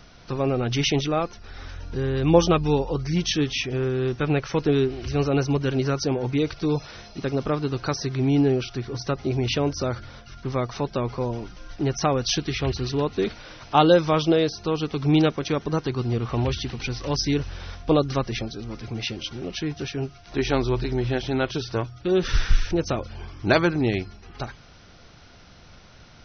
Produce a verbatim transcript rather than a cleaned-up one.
na dziesięć lat. Można było odliczyć pewne kwoty związane z modernizacją obiektu i tak naprawdę do kasy gminy już w tych ostatnich miesiącach wpływała kwota około niecałe trzy tysiące złotych, ale ważne jest to, że to gmina płaciła podatek od nieruchomości poprzez O S I R ponad dwa tysiące złotych miesięcznie. No, czyli to się... tysiąc złotych miesięcznie na czysto? Niecałe. Nawet mniej? Tak.